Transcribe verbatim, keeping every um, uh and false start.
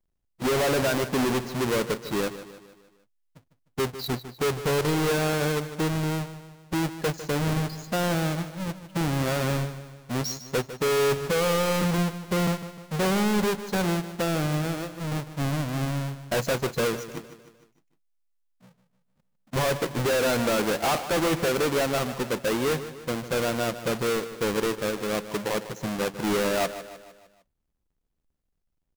ये वाले गाने की लिरिक्स भी बहुत अच्छी है। तुझको दरिया दिल की कसम साकिया मुझसे दौड़ के दौड़ चलता, ऐसा कुछ है इसकी। बहुत गहरा अंदाज है। आपका कोई फेवरेट गाना हमको बताइए, कौन सा गाना आपका जो फेवरेट है, जो आपको बहुत पसंद है, प्रिय है? आप